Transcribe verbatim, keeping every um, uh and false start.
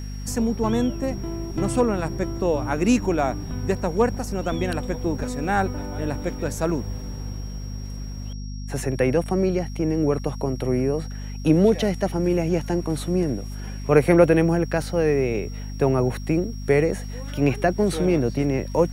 mutuamente, no solo en el aspecto agrícola de estas huertas, sino también en el aspecto educacional, en el aspecto de salud. sesenta y dos familias tienen huertos construidos y muchas de estas familias ya están consumiendo. Por ejemplo, tenemos el caso de don Agustín Pérez, quien está consumiendo, tiene ocho